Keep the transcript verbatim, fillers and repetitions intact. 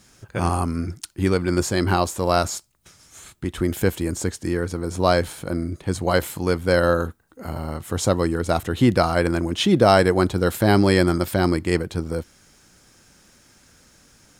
Okay. Um, he lived in the same house the last f- between fifty and sixty years of his life. And his wife lived there uh, for several years after he died. And then when she died, it went to their family, and then the family gave it to the